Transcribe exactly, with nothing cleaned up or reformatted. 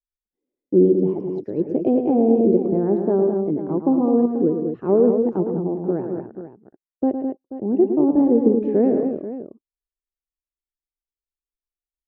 We need to head straight to A A and declare ourselves an alcoholic who is powerless to alcohol forever. But what if all that isn't true?